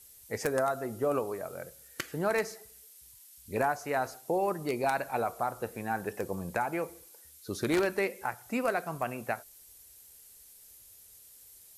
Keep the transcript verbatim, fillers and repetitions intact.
Ese debate yo lo voy a ver. Señores, gracias por llegar a la parte final de este comentario. Suscríbete, activa la campanita